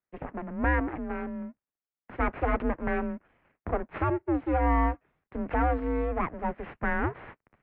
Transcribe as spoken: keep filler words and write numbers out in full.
Das ist meine Mom und mein zwei Pferde mit meinem Produzenten hier, dem Josie. Wir hatten sehr viel Spaß.